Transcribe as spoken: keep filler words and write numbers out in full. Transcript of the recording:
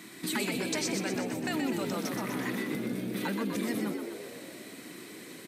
a jednocześnie będą w pełni wodoodporne. Albo drewno